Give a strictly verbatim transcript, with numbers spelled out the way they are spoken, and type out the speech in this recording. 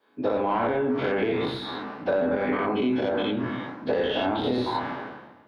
The model predicts that by twenty thirty, the chances